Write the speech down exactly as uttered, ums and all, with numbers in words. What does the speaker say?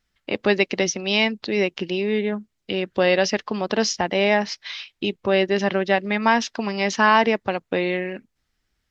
eh, pues de crecimiento y de equilibrio, eh, poder hacer como otras tareas y pues desarrollarme más como en esa área para poder